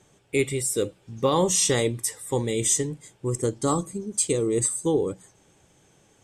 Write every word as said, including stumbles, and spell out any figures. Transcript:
It is a bowl-shaped formation with a dark interior floor.